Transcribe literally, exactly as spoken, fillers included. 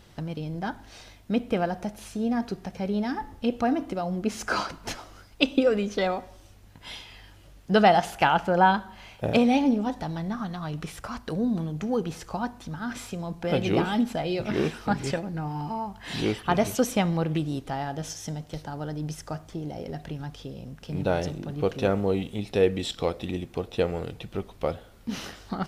la merenda, metteva la tazzina tutta carina e poi metteva un biscotto e io dicevo dov'è la scatola? Eh. E lei ogni volta ma no no il biscotto, uno, due biscotti massimo per ah, eleganza, io giusto, facevo giusto. no giusto, adesso giusto. Si è ammorbidita e eh. adesso si mette a tavola di biscotti, lei è la prima che, che ne Dai, un po' di portiamo più. Il tè e i biscotti, glieli portiamo, non ti preoccupare.